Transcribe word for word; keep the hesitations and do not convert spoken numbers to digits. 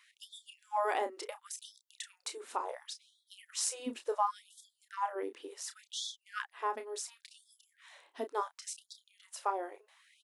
and it was eaten between two fires. He received the Vala-King battery piece, which, not having received heat, had not discontinued its firing.